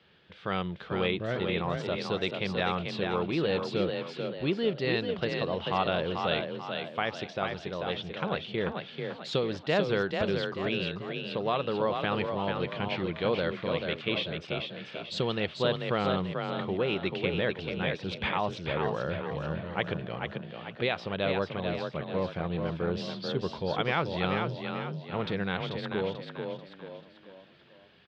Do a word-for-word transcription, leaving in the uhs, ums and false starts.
from Kuwait, right, Kuwait and all that right, stuff. So they came so down they came to down where we lived. So we lived, so we lived in a place called Al Hada. It was like, it was like five, six thousand feet elevation, kind of like here. So it was desert, but it was green. So a lot of the royal family from all over the country would go there for like vacation and stuff. So when they fled from Kuwait, they came there because it was nice. There's palaces everywhere. I couldn't go. I couldn't go. But yeah, so my dad worked with my dad's like royal family members. Super cool. I mean, I was young. I went to international school.